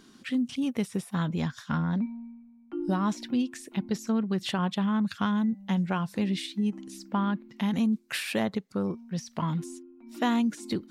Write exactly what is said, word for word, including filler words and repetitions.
Friendly, this is Sadia Khan. Last week's episode with Shahjahan Khan and Rafe Rashid sparked an incredible response. Thanks to